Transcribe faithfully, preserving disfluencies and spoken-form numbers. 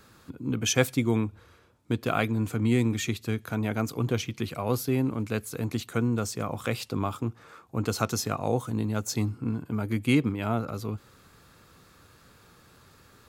Eine Beschäftigung mit der eigenen Familiengeschichte kann ja ganz unterschiedlich aussehen und letztendlich können das ja auch Rechte machen. Und das hat es ja auch in den Jahrzehnten immer gegeben, ja. Also